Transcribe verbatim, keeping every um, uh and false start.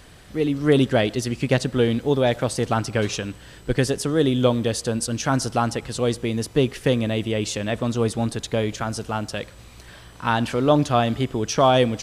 really, really great is if you could get a balloon all the way across the Atlantic Ocean, because it's a really long distance, and transatlantic has always been this big thing in aviation. Everyone's always wanted to go transatlantic. And for a long time, people would try and would